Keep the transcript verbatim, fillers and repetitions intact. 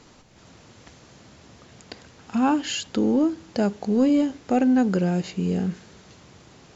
а что такое порнография